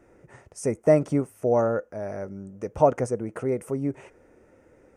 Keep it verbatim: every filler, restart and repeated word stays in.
to say thank you for um, the podcast that we create for you.